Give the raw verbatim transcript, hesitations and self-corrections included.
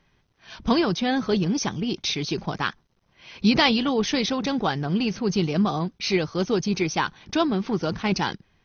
朋友圈和影响力持续扩大。一带一路税收征管能力促进联盟是合作机制下专门负责开展